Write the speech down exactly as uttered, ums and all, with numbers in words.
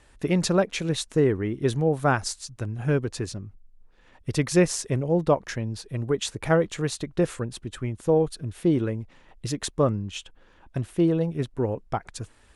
The intellectualist theory is more vast than Herbertism. It exists in all doctrines in which the characteristic difference between thought and feeling is expunged, and feeling is brought back to thought.